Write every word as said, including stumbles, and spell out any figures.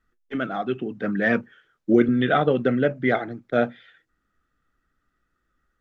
دايما قعدته قدام لاب، وان القعده قدام لاب يعني انت